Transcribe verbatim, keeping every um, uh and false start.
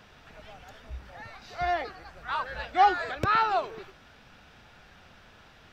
¡Ey! ¡Calmado!